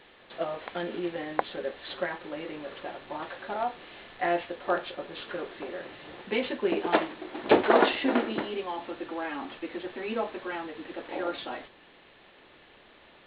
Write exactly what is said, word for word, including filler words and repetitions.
of uneven sort of scrap lading that's got a block cutoff as the parts of the scope feeder. Basically, um, goats shouldn't be eating off of the ground, because if they eat off the ground, they can pick up parasites.